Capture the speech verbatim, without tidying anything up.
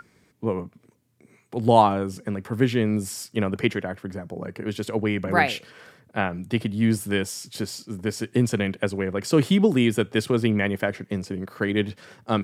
uh, laws and like provisions, you know, the Patriot Act, for example, like it was just a way by right. which um, they could use this just this incident as a way of like. So he believes that this was a manufactured incident created um,